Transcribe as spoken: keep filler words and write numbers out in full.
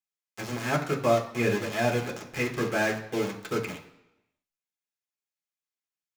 As an afterthought he had added a paper bag full of cooking.